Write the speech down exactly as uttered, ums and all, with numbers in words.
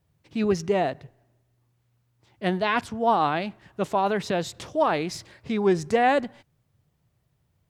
He was dead. And that's why the Father says twice, he was dead